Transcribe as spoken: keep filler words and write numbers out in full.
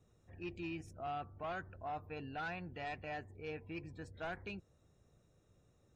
It is a part of a line that has a fixed starting